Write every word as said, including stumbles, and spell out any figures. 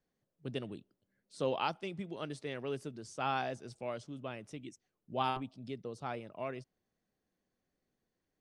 within a week. So I think people understand relative to size as far as who's buying tickets, why we can get those high-end artists.